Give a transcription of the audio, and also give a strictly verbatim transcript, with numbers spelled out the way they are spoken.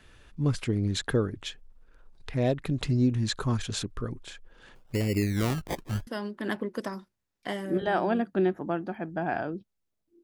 Mustering his courage, Tad continued his cautious approach. فممكن أكل قطعة. لا ولا الكنافة برضو أحبها قوي.